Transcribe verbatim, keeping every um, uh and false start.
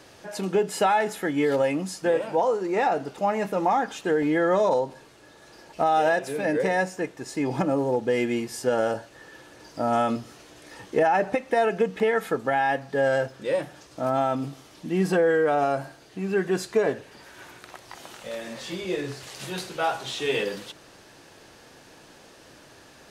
Some good size for yearlings. They're, yeah. Well, yeah, the twentieth of March, they're a year old. Uh, yeah, that's fantastic great. to see one of the little babies. Uh, um, yeah, I picked out a good pair for Brad. Uh, yeah. Um, these are uh, these are just good. And she is just about to shed.